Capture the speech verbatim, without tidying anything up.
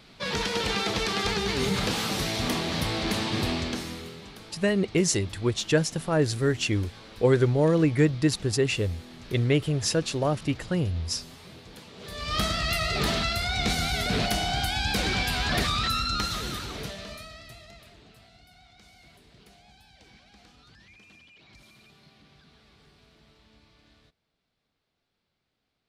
Then is it which justifies virtue, or the morally good disposition, in making such lofty claims?